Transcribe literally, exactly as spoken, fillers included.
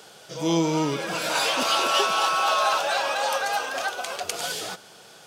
بود